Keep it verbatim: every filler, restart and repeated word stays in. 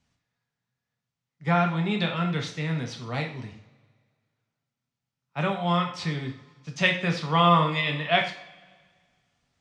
God, we need to understand this rightly. I don't want to, to take this wrong and ex-